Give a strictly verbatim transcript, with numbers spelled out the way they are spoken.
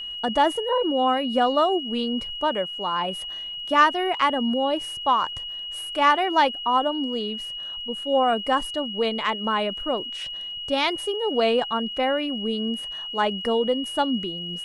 A dozen or more yellow-winged butterflies gather at a moist spot, scatter like autumn leaves before a gust of wind at my approach, dancing away on fairy wings like golden sunbeams.